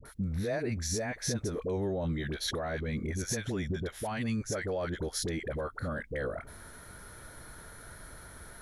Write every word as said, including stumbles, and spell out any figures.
That exact sense of overwhelm you're describing is essentially the defining psychological state of our current era.